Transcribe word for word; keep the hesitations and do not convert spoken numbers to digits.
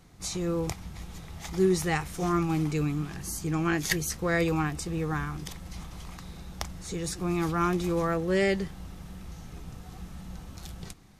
to lose that form when doing this. You don't want it to be square, you want it to be round. So you're just going around your lid